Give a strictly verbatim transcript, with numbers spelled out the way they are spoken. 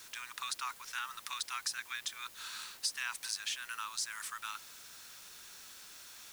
doing a postdoc with them, and the postdoc segued to a staff position, and I was there for about